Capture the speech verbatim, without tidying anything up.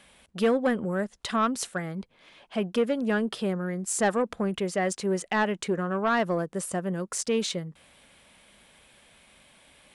Gil Wentworth, Tom's friend, had given young Cameron several pointers as to his attitude on arrival at the Seven Oaks station.